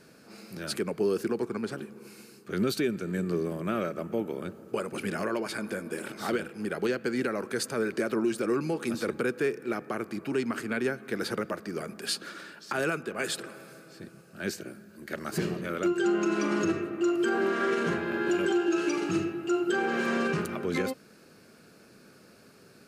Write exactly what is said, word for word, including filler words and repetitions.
Ya. Es que no puedo decirlo porque no me sale. Pues no estoy entendiendo nada tampoco, ¿eh? Bueno, pues mira, ahora lo vas a entender. A ver, mira, voy a pedir a la orquesta del Teatro Luis del Olmo que ¿Ah, interprete sí? la partitura imaginaria que les he repartido antes. Sí. Adelante, maestro. Sí, maestra. Encarnación, y adelante. Ah, pues ya está.